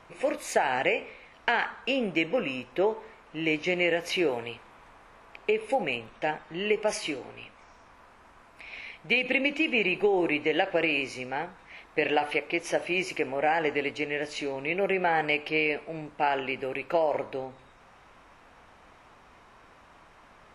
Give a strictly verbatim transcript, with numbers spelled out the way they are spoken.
Forzare ha indebolito le generazioni e fomenta le passioni. Dei primitivi rigori della Quaresima, per la fiacchezza fisica e morale delle generazioni, non rimane che un pallido ricordo.